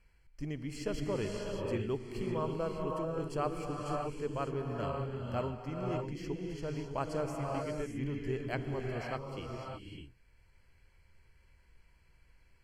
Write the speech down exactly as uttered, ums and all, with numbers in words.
তিনি বিশ্বাস করেন যে লক্ষ্মী মামলার প্রচণ্ড চাপ সহ্য করতে পারবেন না, কারণ তিনি একটি শক্তিশালী পাচার সিন্ডিকেটের বিরুদ্ধে একমাত্র সাক্ষী।